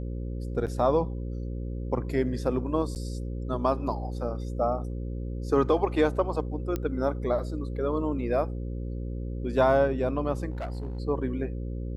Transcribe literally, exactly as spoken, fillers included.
estresado porque mis alumnos nada más no, o sea, está, sobre todo porque ya estamos a punto de terminar clase, nos queda una unidad, pues ya, ya no me hacen caso, es horrible.